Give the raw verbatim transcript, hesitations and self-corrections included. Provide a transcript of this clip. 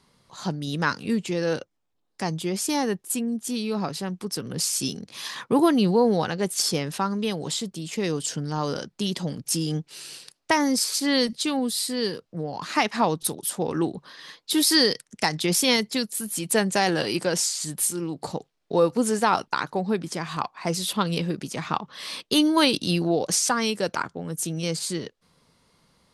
很迷茫，因为觉得感觉现在的经济又好像不怎么行。如果你问我那个钱方面，我是的确有存到的第一桶金，但是就是我害怕我走错路，就是感觉现在就自己站在了一个十字路口。我不知道打工会比较好，还是创业会比较好，因为以我上一个打工的经验是，